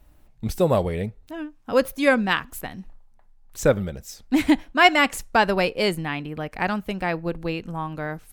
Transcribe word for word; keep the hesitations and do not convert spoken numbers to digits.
I'm still not waiting. Oh, what's your max then? Seven minutes. My max, by the way, is ninety. Like, I don't think I would wait longer